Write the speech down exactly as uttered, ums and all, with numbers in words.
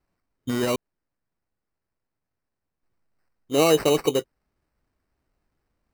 No, no estamos conectados.